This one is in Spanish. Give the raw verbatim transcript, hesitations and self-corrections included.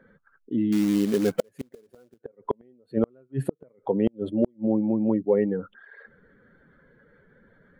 y me parece interesante, te recomiendo. Si no la has visto, te recomiendo, es muy, muy, muy, muy buena.